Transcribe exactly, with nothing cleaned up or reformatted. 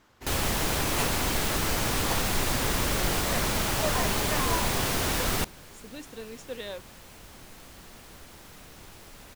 С одной стороны, история